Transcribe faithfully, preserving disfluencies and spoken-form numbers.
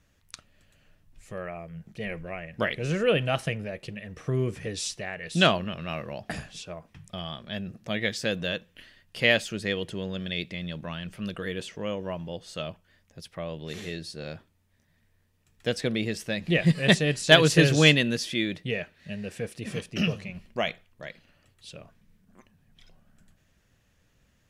for um, Daniel Bryan. Right. Because there's really nothing that can improve his status. No, no, not at all. So, um, and like I said, that Cass was able to eliminate Daniel Bryan from the greatest Royal Rumble, so that's probably his. Uh, that's going to be his thing. Yeah, it's, it's that it's was his, his win in this feud. Yeah, and the fifty-fifty booking. Right, right. So.